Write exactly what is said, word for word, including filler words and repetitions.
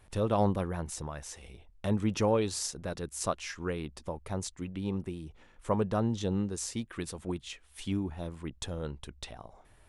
Till down thy ransom, I say, and rejoice that at such rate thou canst redeem thee from a dungeon the secrets of which few have returned to tell.